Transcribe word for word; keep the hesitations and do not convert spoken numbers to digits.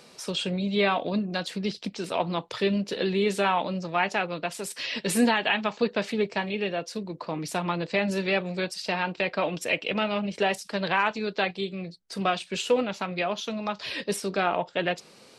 Social Media und natürlich gibt es auch noch Printleser und so weiter. Also das ist, es sind halt einfach furchtbar viele Kanäle dazugekommen. Ich sage mal, eine Fernsehwerbung wird sich der Handwerker ums Eck immer noch nicht leisten können. Radio dagegen zum Beispiel schon, das haben wir auch schon gemacht, ist sogar auch relativ